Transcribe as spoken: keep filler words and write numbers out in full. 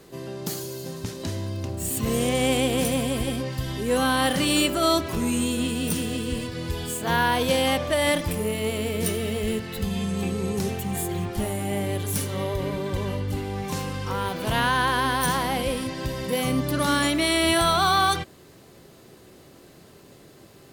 Se io arrivo qui, sai è perché tu ti sei perso. Avrai dentro ai miei